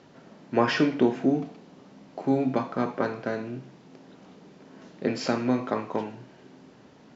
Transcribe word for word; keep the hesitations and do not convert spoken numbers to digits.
Mushroom Tofu Kuih Bakar Pandan and Sambal Kangkong